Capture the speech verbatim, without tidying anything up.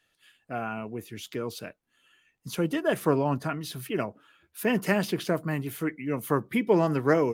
uh, with your skill set. And so I did that for a long time. So, you know, fantastic stuff, man. For, you know, for people on the road,